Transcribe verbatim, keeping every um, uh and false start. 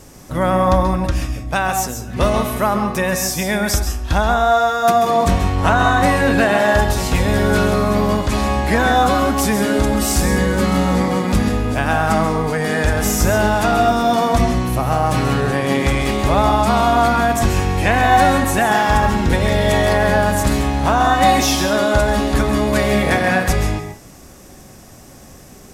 Grown, impossible from disuse. How I let you go too soon. Now we're so far apart. Can't admit I should